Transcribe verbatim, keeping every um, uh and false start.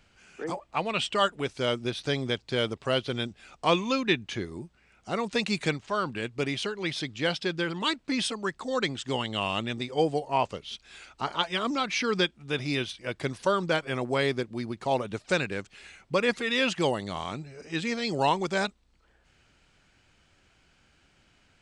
I, I want to start with uh, this thing that uh, the president alluded to. I don't think he confirmed it, but he certainly suggested there might be some recordings going on in the Oval Office. I, I, I'm not sure that, that he has uh, confirmed that in a way that we would call it definitive, but if it is going on, is anything wrong with that?